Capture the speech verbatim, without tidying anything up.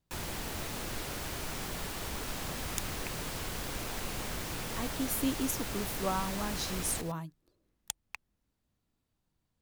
Akisi isuk lusuan waji suan.